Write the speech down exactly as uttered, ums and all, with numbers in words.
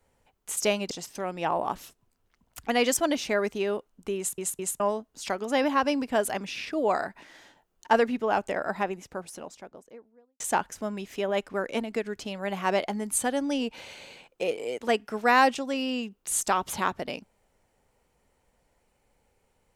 staying, it just thrown me all off. And I just want to share with you these, these, these struggles I've been having, because I'm sure other people out there are having these personal struggles. It really sucks when we feel like we're in a good routine, we're in a habit, and then suddenly it, it like gradually stops happening.